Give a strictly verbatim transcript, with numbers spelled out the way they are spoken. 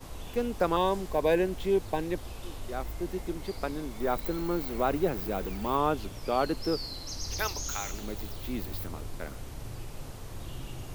کٮ۪ن تمام قبٲیلن چھِ پننہِ یافتہٕ تہٕ تِم چھِ پننٮ۪ن یافتن منٛز واریاہ زیادٕ ماز گاڈٕ تہٕ کھٮ۪مب کھارنہٕ مٕتۍ چیٖز استعمال کران